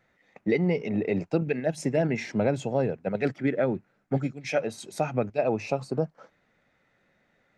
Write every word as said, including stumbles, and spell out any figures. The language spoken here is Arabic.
لان ال- الطب النفسي ده مش مجال صغير، ده مجال كبير قوي. ممكن يكون شا- صاحبك ده او الشخص ده